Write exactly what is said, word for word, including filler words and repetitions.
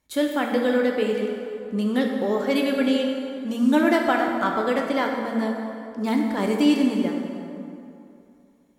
ച്വൽ ഫണ്ടുകളുടെ പേരിൽ നിങ്ങൾ ഓഹരി വിപണിയിൽ നിങ്ങളുടെ പണം അപകടത്തിലാക്കുമെന്ന് ഞാൻ കരുതിയിരുന്നില്ല.